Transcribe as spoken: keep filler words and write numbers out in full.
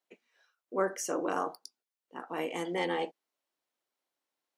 work so well that way. And then I